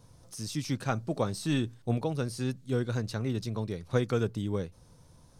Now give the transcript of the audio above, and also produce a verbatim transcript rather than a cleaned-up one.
仔细去看，不管是我们工程师有一个很强力的进攻点，辉哥的低位，